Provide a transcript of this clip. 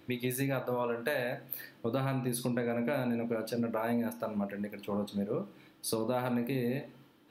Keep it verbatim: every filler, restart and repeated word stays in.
మీకు ఈజీగా అర్థం అవ్వాలంటే ఉదాహరణ తీసుకుంటే కనుక నేను ఒక చిన్న డ్రాయింగ్ వేస్తాను అనమాట అండి. ఇక్కడ చూడవచ్చు మీరు. సో ఉదాహరణకి